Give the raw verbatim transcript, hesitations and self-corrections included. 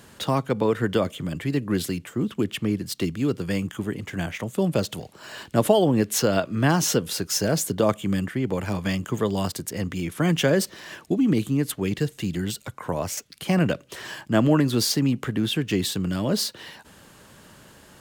talk about her documentary, The Grisly Truth, which made its debut at the Vancouver International Film Festival. Now, following its uh, massive success, the documentary about how Vancouver lost its N B A franchise will be making its way to theaters across Canada. Now, Mornings with Simi producer Jason Manowas